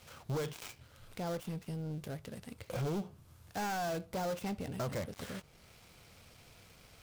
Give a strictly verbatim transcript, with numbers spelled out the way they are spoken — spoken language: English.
which... Gala Champion directed, I think. Who? Uh, Gala Champion, I think. Okay.